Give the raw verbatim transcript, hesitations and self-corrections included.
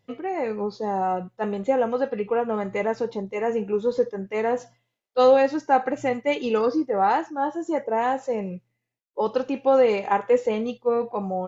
siempre, o sea, también si hablamos de películas noventeras, ochenteras, incluso setenteras, todo eso está presente y luego si te vas más hacia atrás en otro tipo de arte escénico como